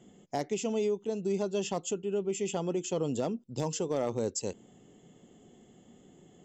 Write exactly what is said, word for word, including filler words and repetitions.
একই সময় ইউক্রেন দুই হাজার সাতশোটিরও বেশি সামরিক সরঞ্জাম ধ্বংস করা হয়েছে।